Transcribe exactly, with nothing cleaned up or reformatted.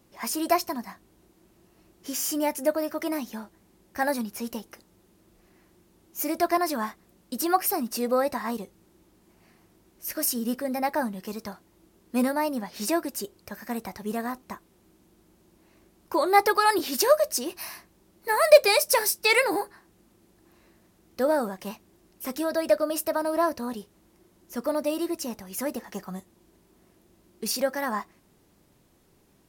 走り出したのだ。必死に厚底でこけないよう彼女についていく。すると彼女は一目散に厨房へと入る。少し入り組んだ中を抜けると、目の前には非常口と書かれた扉があった。こんなところに非常口？なんで天使ちゃん知ってるの？ドアを開け、先ほどいたゴミ捨て場の裏を通り、そこの出入り口へと急いで駆け込む。後ろからは、